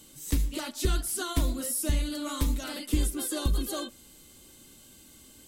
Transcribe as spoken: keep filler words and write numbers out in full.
Got Chuck's on with Saint Laurent. Gotta kiss myself, I'm so